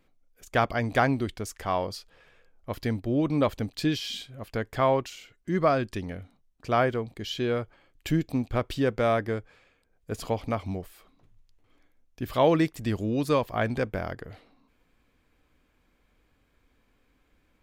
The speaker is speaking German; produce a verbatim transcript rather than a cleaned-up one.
Es gab einen Gang durch das Chaos. Auf dem Boden, auf dem Tisch, auf der Couch, überall Dinge. Kleidung, Geschirr, Tüten, Papierberge. Es roch nach Muff. Die Frau legte die Rose auf einen der Berge.